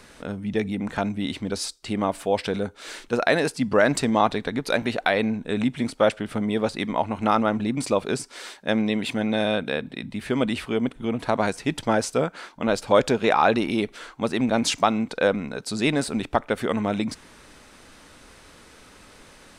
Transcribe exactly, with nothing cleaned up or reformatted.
äh, wiedergeben kann, wie ich mir das Thema vorstelle. Das eine ist die Brand-Thematik. Da gibt es eigentlich ein äh, Lieblingsbeispiel von mir, was eben auch noch nah an meinem Lebenslauf ist. Ähm, nämlich meine, die Firma, die ich früher mitgegründet habe, heißt Hitmeister und heißt heute real punkt de. Und was eben ganz spannend ähm, zu sehen ist, und ich packe dafür auch nochmal Links